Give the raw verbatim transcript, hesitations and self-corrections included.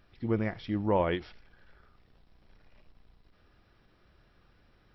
when they actually arrive.